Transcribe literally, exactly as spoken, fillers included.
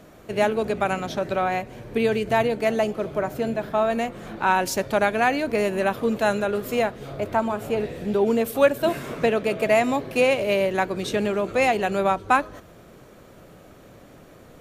De algo que para nosotros es prioritario, que es la incorporación de jóvenes al sector agrario, que desde la Junta de Andalucía estamos haciendo un esfuerzo, pero que creemos que eh, la Comisión Europea y la nueva P A C